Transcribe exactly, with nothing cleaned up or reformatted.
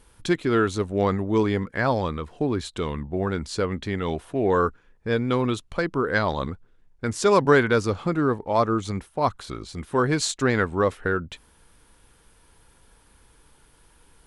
Particulars of one William Allen of Holystone, born in seventeen oh four and known as Piper Allen, and celebrated as a hunter of otters and foxes, and for his strain of rough-haired